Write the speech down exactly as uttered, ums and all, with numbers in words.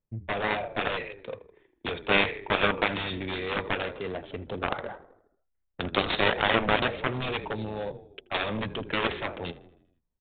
para, para esto. Y ustedes colocan el video para que la gente lo haga. Entonces hay varias formas de cómo, a dónde tú quieres apuntar.